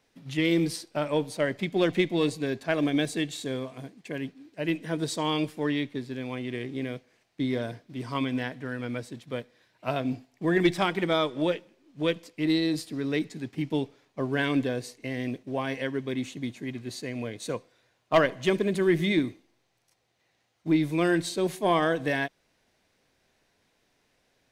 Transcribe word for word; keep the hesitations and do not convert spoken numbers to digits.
James, uh, oh, sorry, People Are People is the title of my message, so I try to, I didn't have the song for you because I didn't want you to, you know, be uh, be humming that during my message, but um, we're going to be talking about what, what it is to relate to the people around us and why everybody should be treated the same way. So, all right, jumping into review. We've learned so far that